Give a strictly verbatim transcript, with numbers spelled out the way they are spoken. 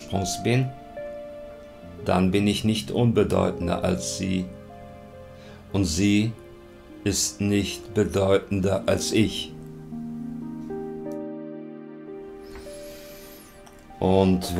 Chance bin, dann bin ich nicht unbedeutender als sie und sie ist nicht bedeutender als ich. Und